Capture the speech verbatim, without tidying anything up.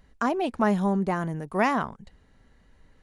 I make my home down in the ground.